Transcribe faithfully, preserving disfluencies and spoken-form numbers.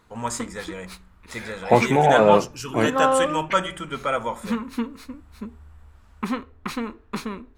Pour moi, c'est exagéré. C'est exagéré. Franchement, Et finalement, euh, je, je regrette ouais. absolument pas du tout de ne pas l'avoir fait.